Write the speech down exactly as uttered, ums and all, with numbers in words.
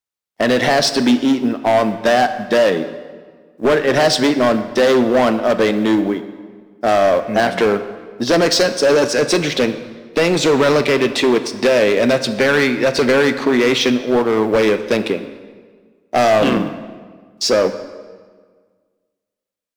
and it has to be eaten on that day. What it has to be eaten on day one of a new week. Uh, mm-hmm. After, does that make sense? That's that's interesting. Things are relegated to its day, and that's very that's a very creation order way of thinking. Um, mm. So.